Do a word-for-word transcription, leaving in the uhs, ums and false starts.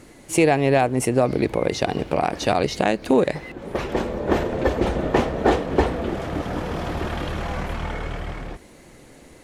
Cirani radnici dobili povećanje plaća, ali šta je tu je?